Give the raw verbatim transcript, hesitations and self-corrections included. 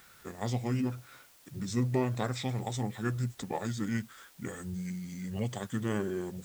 عايز اغير. بالذات بقى انت عارف شهر العسل والحاجات دي بتبقى عايزه ايه، يعني متعه كده